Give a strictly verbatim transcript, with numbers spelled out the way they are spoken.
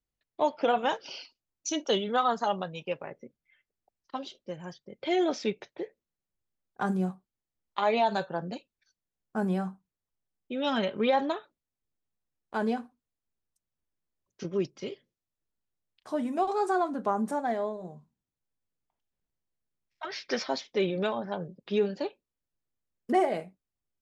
어, 그러면 진짜 유명한 사람만 얘기해봐야지. 삼십 대, 사십 대. 테일러 스위프트? 아니요. 아리아나 그란데? 아니요. 유명한 애, 리안나? 아니요. 누구 있지? 더 유명한 사람들 많잖아요. 삼십 대, 사십 대 유명한 사람, 비욘세? 네.